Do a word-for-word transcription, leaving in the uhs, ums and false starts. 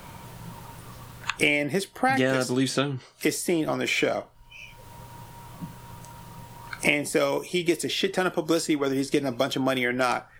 And his practice yeah, I believe so. is seen on the show. And so he gets a shit ton of publicity, whether he's getting a bunch of money or not.